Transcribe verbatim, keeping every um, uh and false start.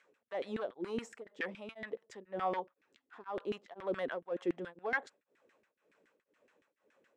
that you at least get your hand to know how each element of what you're doing works.